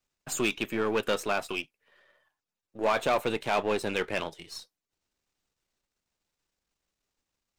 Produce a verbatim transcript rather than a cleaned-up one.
last week, if you were with us last week, watch out for the Cowboys and their penalties.